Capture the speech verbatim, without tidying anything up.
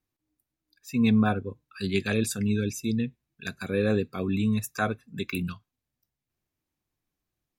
Sin embargo, al llegar el sonido al cine, la carrera de Pauline Stark declinó.